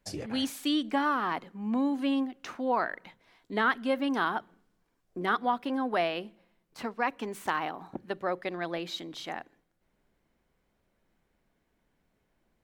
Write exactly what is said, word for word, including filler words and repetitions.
We see God moving toward, not giving up, not walking away, to reconcile the broken relationship.